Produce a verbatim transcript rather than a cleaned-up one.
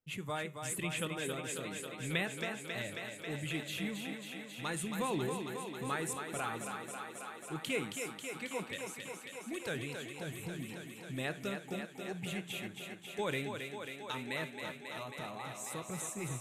A gente vai destrinchando melhor isso aí. Meta é objetivo mais um valor mais prazo. O que é isso? O que acontece? Muita gente confunde meta com objetivo. Porém, a meta ela tá lá só para servir